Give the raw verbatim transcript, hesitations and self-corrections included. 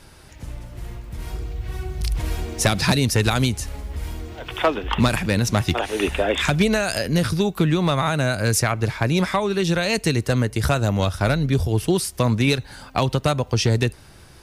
سي عبد الحليم سيد العميد. تفضل. مرحبا نسمع فيك. مرحبا بك عايش. حبينا ناخذوك اليوم معنا سي عبد الحليم حول الاجراءات اللي تم اتخاذها مؤخرا بخصوص تنظير او تطابق الشهادات